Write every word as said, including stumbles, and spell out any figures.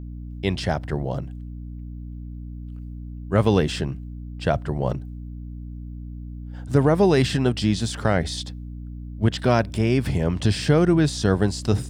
in chapter one. Revelation chapter one. The revelation of Jesus Christ, which God gave him to show to his servants the